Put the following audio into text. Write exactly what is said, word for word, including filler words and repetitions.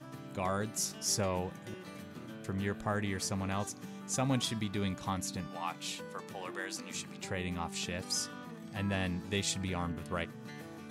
guards. So from your party or someone else, someone should be doing constant watch for polar bears, and you should be trading off shifts. And then they should be armed with right